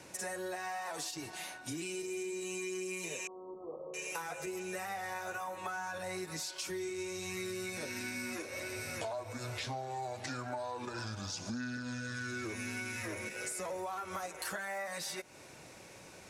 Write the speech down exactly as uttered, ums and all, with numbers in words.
That loud shit, yeah. I've been out on my latest trip. I've been drunk in my latest whip. So I might crash it.